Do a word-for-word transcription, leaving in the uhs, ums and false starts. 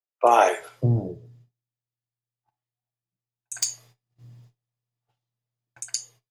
Five. Mm.